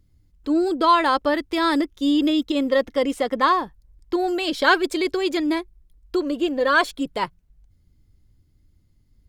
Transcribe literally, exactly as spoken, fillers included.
तूं दौड़ा पर ध्यान की नेईं केंदरत करी सकदा? तूं म्हेशा विचलत होई जन्ना ऐं। तूं मिगी नराश कीता ऐ।